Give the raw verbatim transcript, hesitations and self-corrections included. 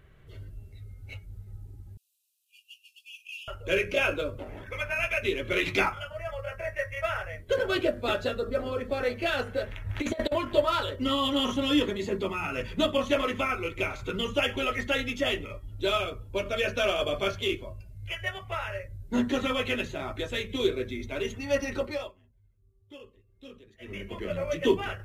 Per il caldo? Come sarebbe a dire per il caldo? Lavoriamo da tre settimane! Cosa vuoi che faccia? Dobbiamo rifare il cast! Ti sento molto male! No, no, sono io che mi sento male! Non possiamo rifarlo il cast! Non sai quello che stai dicendo! Joe, porta via sta roba, fa schifo! Che devo fare? Ma cosa vuoi che ne sappia? Sei tu il regista, riscrivete il copione! Tutti, tutti riscrivono il copione oggi, tutti!